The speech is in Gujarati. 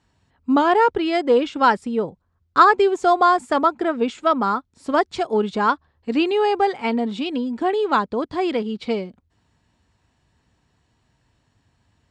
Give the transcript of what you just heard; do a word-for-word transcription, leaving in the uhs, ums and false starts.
મારા પ્રિય દેશવાસીઓ, આ દિવસોમાં સમગ્ર વિશ્વમાં સ્વચ્છ ઊર્જા, રિન્યૂએબલ એનર્જીની ઘણી વાતો થઈ રહી છે.